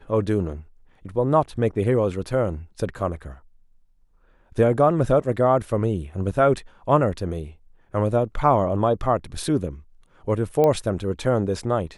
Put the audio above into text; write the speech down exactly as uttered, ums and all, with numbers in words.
"O Duanan, it will not make the heroes return," said Connachar. "They are gone without regard for me, and without honour to me, and without power on my part to pursue them, or to force them to return this night.